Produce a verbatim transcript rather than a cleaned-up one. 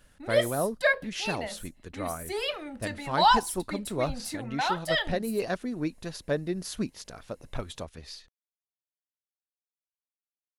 Very Mister well, you Penis, shall sweep the drive. Then five pence will come to us, and you mountains. shall have a penny every week to spend in sweet stuff at the post office.